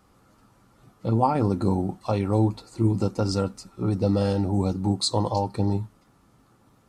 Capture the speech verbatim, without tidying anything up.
A while ago I rode through the desert with a man who had books on alchemy.